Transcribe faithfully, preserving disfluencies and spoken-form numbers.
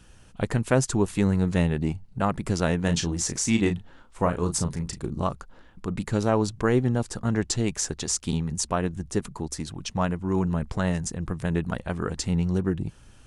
I confessed to a feeling of vanity, not because I eventually succeeded, for I owed something to good luck, but because I was brave enough to undertake such a scheme in spite of the difficulties which might have ruined my plans and prevented my ever attaining liberty.